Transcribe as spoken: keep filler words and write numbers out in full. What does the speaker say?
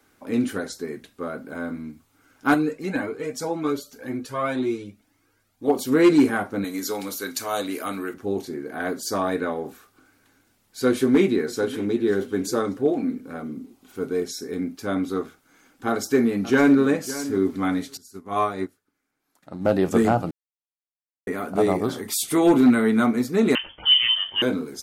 interested, but um, and you know, it's almost entirely what's really happening is almost entirely unreported outside of social media. Social media has been so important um, for this in terms of Palestinian journalists who've managed to survive, and many of them the, haven't. The, uh, the extraordinary number. It's nearly journalists